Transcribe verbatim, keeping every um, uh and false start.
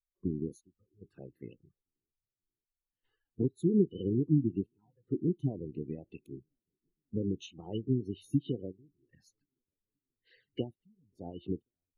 müssen verurteilt werden. Wozu mit Reden die Gefahr der Verurteilung gewärtigen, wenn mit Schweigen sich sicherer leben lässt? Gar vielen sah ich mit